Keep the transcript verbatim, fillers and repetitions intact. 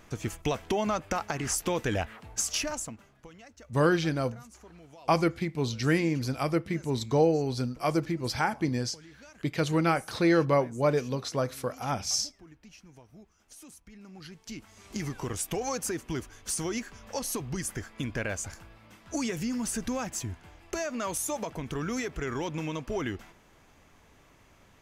Платона та Аристотеля. З часом version of other people's dreams and other people's goals and other people's happiness because we're not clear about what it looks like for us. І використовує цей вплив в своїх особистих інтересах. Уявімо ситуацію. Певна особа контролює природну монополію.